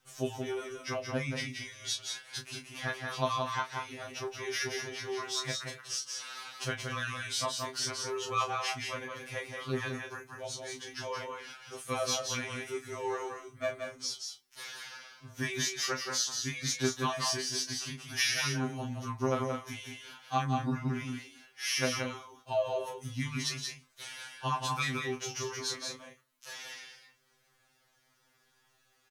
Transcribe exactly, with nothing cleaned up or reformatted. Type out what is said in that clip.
For your job may be used to keep Canclar happy and to reassure your skeptics. To introduce something similar as well, actually when it became clear that Britain was going to join the first wave of Euro members. These tricks, these devices to keep the show on the road, the unruly show of unity, aren't available to Theresa May.